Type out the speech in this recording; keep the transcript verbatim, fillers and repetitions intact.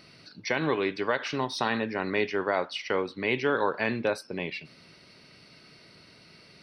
Generally, directional signage on major routes shows major or end destination.